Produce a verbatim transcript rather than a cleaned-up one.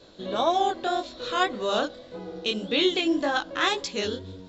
lot of hard work in building the anthill